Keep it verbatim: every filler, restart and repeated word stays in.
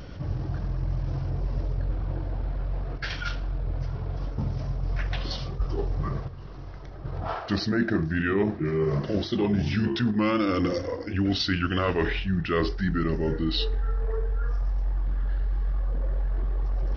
Just make a video, yeah. Post it on YouTube, man, and uh, you will see you're gonna have a huge ass debate about this.